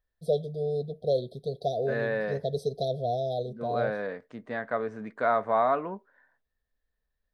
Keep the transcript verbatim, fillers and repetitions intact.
episódio do, do prédio, que tem, o, ca- o- que tem a É, cabeça de cavalo e do, tal. é, que tem a cabeça de cavalo.